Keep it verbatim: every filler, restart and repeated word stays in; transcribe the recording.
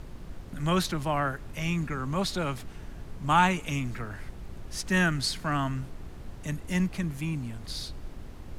Most of our anger, most of my anger stems from an inconvenience